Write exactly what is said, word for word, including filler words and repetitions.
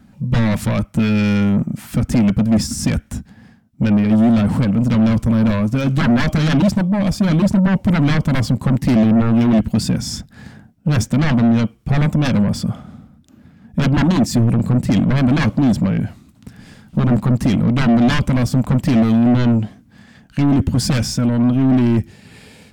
bara för att uh, få till det på ett visst sätt. Men jag gillar själv inte de låtarna idag. De låtarna, jag, lyssnar bara, alltså jag lyssnar bara på de låtarna som kom till i en rolig process. Resten av dem, jag pallar inte med dem alltså. Man minns ju hur de kom till. Varenda låt minns man ju hur de kom till. Och de låtarna som kom till i en rolig process eller en rolig